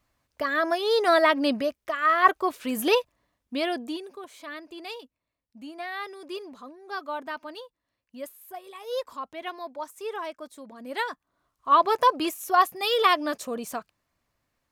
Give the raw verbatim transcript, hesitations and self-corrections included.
कामै नलाग्ने बेकारको फ्रिजले मेरो दिनको शान्ति नै दिनानुदिन भङ्ग गर्दा पनि यसैलाई खपेर म बसिरहेको छु भनेर अब त विश्वास नै लाग्न छोडिसक्यो।